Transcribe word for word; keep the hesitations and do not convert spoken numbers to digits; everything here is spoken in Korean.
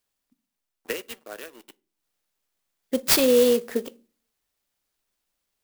내 집 마련이지. 그치, 그게,